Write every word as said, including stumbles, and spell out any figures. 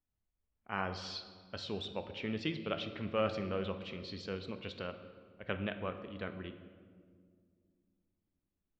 as a source of opportunities, but actually converting those opportunities so it's not just a, a kind of network that you don't really